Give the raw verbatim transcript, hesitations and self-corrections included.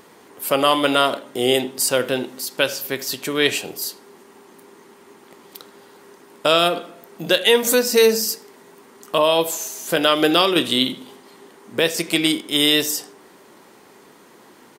phenomena in certain specific situations. Uh, the emphasis of phenomenology basically is